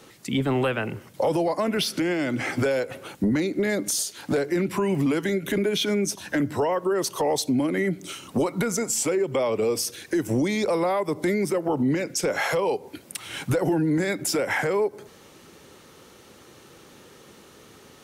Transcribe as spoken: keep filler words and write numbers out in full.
to even live in. Although I understand that maintenance, that improved living conditions and progress cost money, what does it say about us if we allow the things that were meant to help, that were meant to help